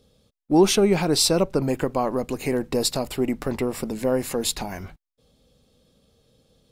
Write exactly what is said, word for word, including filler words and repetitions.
We'll show you how to set up the MakerBot Replicator desktop three D printer for the very first time.